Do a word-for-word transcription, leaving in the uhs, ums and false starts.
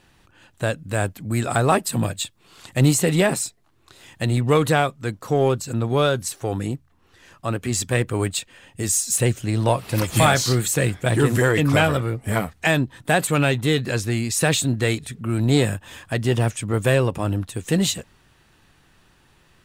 that that we I liked so much? And he said yes. And he wrote out the chords and the words for me on a piece of paper, which is safely locked in a fireproof yes. safe back You're in, very in Malibu. Yeah. And that's when I did, as the session date grew near, I did have to prevail upon him to finish it.